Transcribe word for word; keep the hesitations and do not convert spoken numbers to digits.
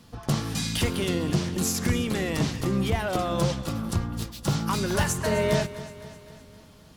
Kicking and screaming in yellow on the last day of